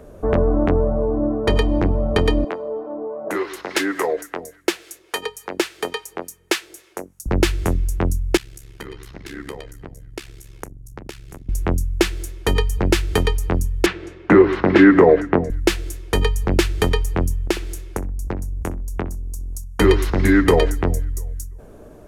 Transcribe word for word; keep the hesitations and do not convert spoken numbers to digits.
Just get off.